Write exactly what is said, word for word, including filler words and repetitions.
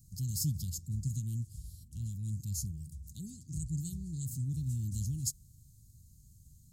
ja de Sitges, concretament a la Blanca Subur. Avui recordem la figura de, de Joan Escalada.